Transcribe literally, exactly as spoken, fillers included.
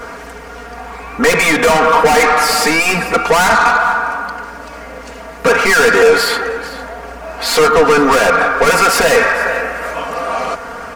Maybe you don't quite see the plaque, but here it is, circled in red. What does it say?